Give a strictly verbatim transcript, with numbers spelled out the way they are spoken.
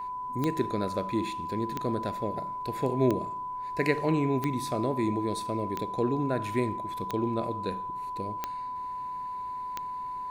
nie tylko nazwa pieśni, to nie tylko metafora, to formuła. Tak jak oni mówili Swanowie i mówią Swanowie, to kolumna dźwięków, to kolumna oddechów, to